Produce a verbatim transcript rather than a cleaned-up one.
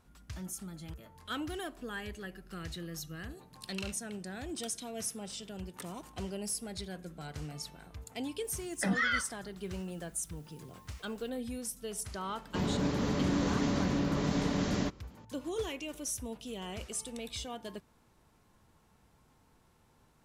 and smudging it. I'm gonna apply it like a kajal as well. And once I'm done, just how I smudged it on the top, I'm gonna smudge it at the bottom as well. And you can see it's already started giving me that smoky look. I'm gonna use this dark eyeshadow in black. The whole idea of a smoky eye is to make sure that the